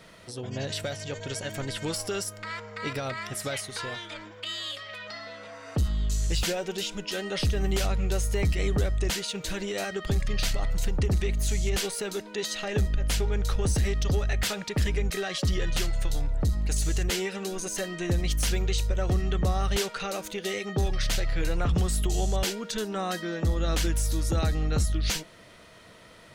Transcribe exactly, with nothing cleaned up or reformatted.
So, ne? Ich weiß nicht, ob du das einfach nicht wusstest. Egal, jetzt weißt du es ja. Ich werde dich mit Genderstellen jagen, dass der Gay-Rap, der dich unter die Erde bringt wie ein Spaten, find den Weg zu Jesus, er wird dich heilen per Zungenkuss. Hetero-Erkrankte kriegen gleich die Entjungferung. Das wird ein ehrenloses Ende, denn ich zwing dich bei der Runde Mario Kart auf die Regenbogenstrecke. Danach musst du Oma Ute nageln, oder willst du sagen, dass du schon...